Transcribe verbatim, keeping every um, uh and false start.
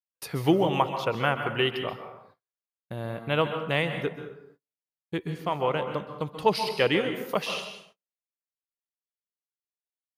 två matcher med publik, va? Eh, nej, de, nej de, hur, hur fan var det? De, de torskade ju först.